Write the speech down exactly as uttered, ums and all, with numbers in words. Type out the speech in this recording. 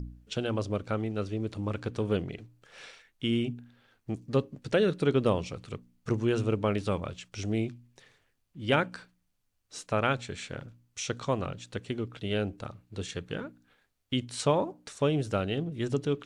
z markami, nazwijmy to marketowymi. I do, pytanie, do którego dążę, które próbuję zwerbalizować, brzmi: jak staracie się przekonać takiego klienta do siebie i co twoim zdaniem jest do tego